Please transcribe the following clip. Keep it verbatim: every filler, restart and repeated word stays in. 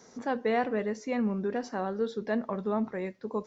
Laguntza behar berezien mundura zabaldu zuten orduan proiektuko kideek.